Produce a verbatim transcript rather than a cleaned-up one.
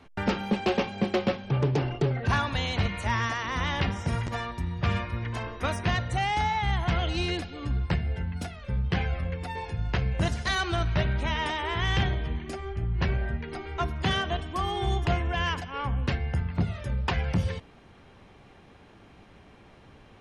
How many times must I tell you that I'm not the kind of guy that rove around?